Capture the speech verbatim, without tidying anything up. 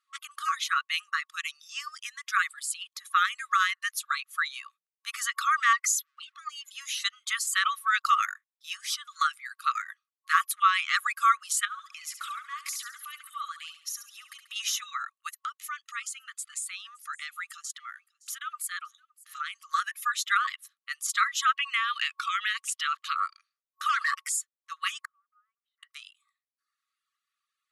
We can car shopping by putting you in the driver's seat to find a ride that's right for you. Because at CarMax, we believe you shouldn't just settle for a car. You should love your car. That's why every car we sell is CarMax certified quality, so you can be sure, with upfront pricing that's the same for every customer. So don't settle. Find love at first drive and start shopping now at CarMax dot com. CarMax, the way